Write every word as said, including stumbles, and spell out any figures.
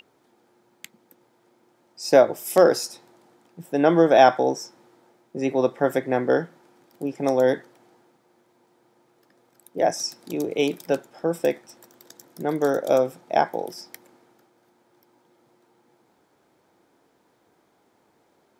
So first, if the number of apples is equal to perfect number, we can alert, yes, you ate the perfect number of apples.